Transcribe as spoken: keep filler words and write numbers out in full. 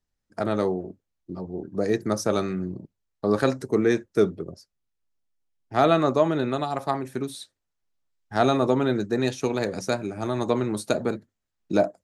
انا لو لو بقيت مثلا، لو دخلت كلية طب مثلا، هل انا ضامن ان انا اعرف اعمل فلوس؟ هل انا ضامن ان الدنيا الشغل هيبقى سهل؟ هل انا ضامن مستقبل؟ لا.